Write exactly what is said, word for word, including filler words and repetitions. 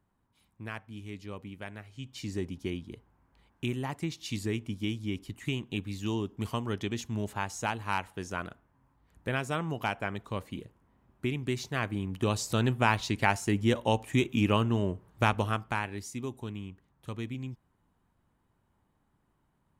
نه بی‌حجابی و نه هیچ چیز دیگه ایه. علتش چیزای دیگه ایه که توی این اپیزود میخوام راجبش مفصل حرف بزنم. به نظرم مقدمه کافیه. بریم بشنویم داستان ورشکستگی آب توی ایرانو و با هم بررسی بکنیم تا ببینیم